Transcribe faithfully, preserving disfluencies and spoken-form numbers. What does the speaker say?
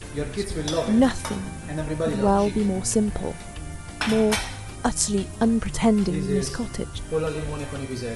Your kids will love it. Nothing and everybody could well be more simple, more utterly unpretending than this cottage.